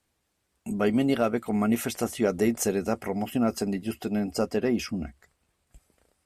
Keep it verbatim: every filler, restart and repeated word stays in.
Baimenik gabeko manifestazioak deitzen eta promozionatzen dituztenentzat ere isunak.